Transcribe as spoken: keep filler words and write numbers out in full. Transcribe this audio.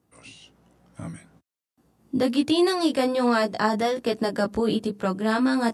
Amen. Dagiti nang iganyo nga ad-adal ket nagapu iti programa nga